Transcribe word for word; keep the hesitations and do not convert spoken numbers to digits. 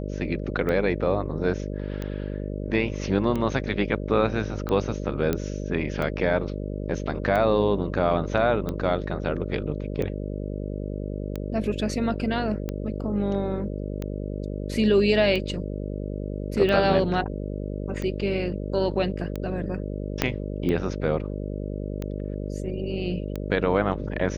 seguir tu carrera y todo. Entonces, de, si uno no sacrifica todas esas cosas, tal vez sí, se va a quedar estancado, nunca va a avanzar, nunca va a alcanzar lo que, lo que quiere. La frustración más que nada, es como si lo hubiera hecho, si hubiera dado más. Así que todo cuenta, la verdad. Sí, y eso es peor. Sí. Pero bueno, es